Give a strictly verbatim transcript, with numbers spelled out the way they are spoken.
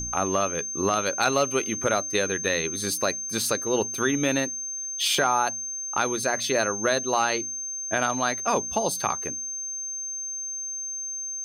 I love it. Love it. I loved what you put out the other day. It was just like, just like a little three minute shot. I was actually at a red light and I'm like, oh, Paul's talking.